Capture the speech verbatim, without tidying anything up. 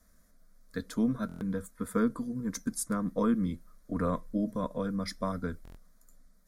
Der Turm hat in der Bevölkerung den Spitznamen „Olmi“ oder „Ober-Olmer Spargel“.